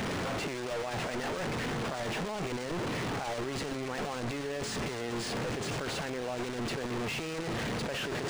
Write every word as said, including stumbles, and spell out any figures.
to a Wi-Fi network prior to logging in. Uh, the reason you might want to do this is if it's the first time you're logging into a new machine, especially if it's